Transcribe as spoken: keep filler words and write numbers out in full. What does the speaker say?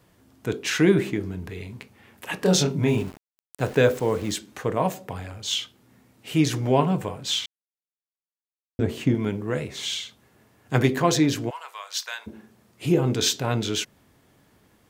the true human being, that doesn't mean that therefore he's put off by us. He's one of us, the human race. And because he's one of us, then he understands us.